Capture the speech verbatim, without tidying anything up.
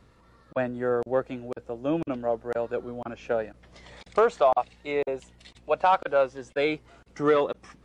when you're working with aluminum rub rail that we want to show you. First off is what Taco does is they drill a